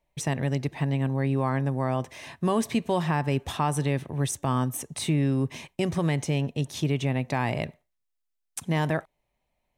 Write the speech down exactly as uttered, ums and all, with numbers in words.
percent really depending on where you are in the world. Most people have a positive response to implementing a ketogenic diet. Now, there